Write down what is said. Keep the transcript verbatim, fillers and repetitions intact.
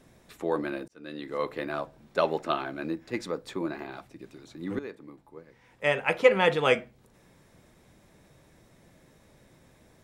four minutes, and then you go, okay, now double time, and it takes about two and a half to get through this, and you really have to move quick. And I can't imagine, like,